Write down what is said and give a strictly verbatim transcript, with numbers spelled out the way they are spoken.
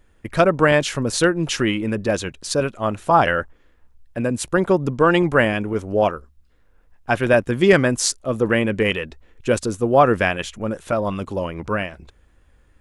He cut a branch from a certain tree in the desert, set it on fire, and then sprinkled the burning brand with water. After that, the vehemence of the rain abated, just as the water vanished when it fell on the glowing brand.